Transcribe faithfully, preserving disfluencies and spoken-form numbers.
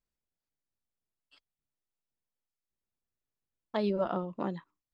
ايوه اه وانا